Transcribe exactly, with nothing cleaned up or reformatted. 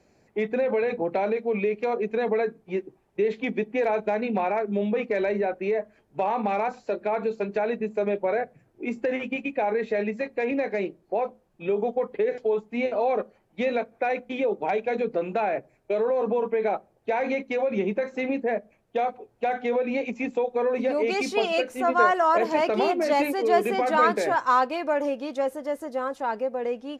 इतने बड़े घोटाले को लेके और इतने बड़े देश की वित्तीय राजधानी महाराष्ट्र मुंबई कहलाई जाती है, वहां महाराष्ट्र सरकार जो संचालित इस समय पर है, इस तरीके की कार्यशैली से कहीं ना कहीं बहुत लोगों को ठेस पहुंचती है और ये लगता है कि ये उभाई का जो धंधा है करोड़ों अरबों रुपए का, क्या ये केवल यहीं तक सीमित है? क्या क्या केवल ये इसी सौ करोड़ या एक ही पद तक सीमित है? एक सवाल और है कि जैसे जैसे जांच आगे बढ़ेगी, जैसे जैसे जांच आगे बढ़ेगी,